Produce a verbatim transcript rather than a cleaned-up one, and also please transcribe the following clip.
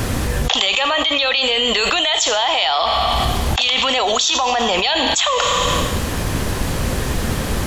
내가 만든 요리는 누구나 좋아해요. 일 분에 오십억만 내면 청...